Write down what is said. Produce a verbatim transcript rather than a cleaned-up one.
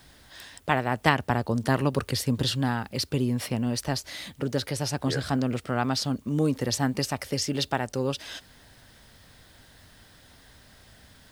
para datar, para contarlo, porque siempre es una experiencia, ¿no? Estas rutas que estás aconsejando en los programas son muy interesantes, accesibles para todos.